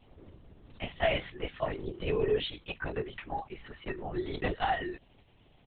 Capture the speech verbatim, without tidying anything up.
S A S défend une idéologie économiquement et socialement libérale.